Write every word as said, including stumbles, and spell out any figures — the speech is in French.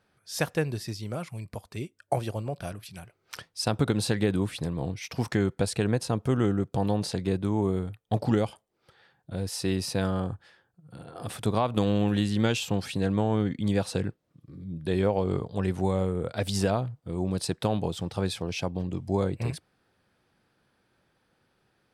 certaines de ces images ont une portée environnementale au final. C'est un peu comme Salgado finalement. Je trouve que Pascal Metz, c'est un peu le, le pendant de Salgado euh, en couleur. Euh, c'est, c'est un, un photographe dont les images sont finalement universelles. D'ailleurs, euh, on les voit euh, à Visa. Euh, au mois de septembre, son travail sur le charbon de bois était mmh.